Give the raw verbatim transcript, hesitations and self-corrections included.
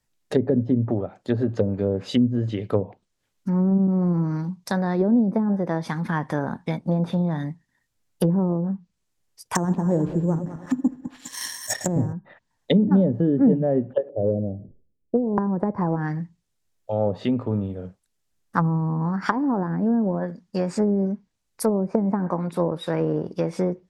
可以更进步啦，就是整个薪资结构。嗯，真的有你这样子的想法的人年轻人，以后台湾才会有希望。对啊，哎、你也是现在在台湾吗？对啊，我在台湾。哦，辛苦你了。哦，还好啦，因为我也是做线上工作，所以也是